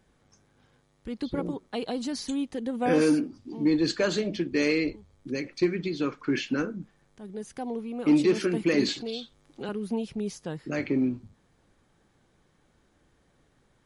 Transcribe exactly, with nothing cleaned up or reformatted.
Pritu so, Prabhu, I, I just read the verse. Um, we're discussing today the activities of Krishna tak dneska mluvíme in o different places, na různých místech. Like in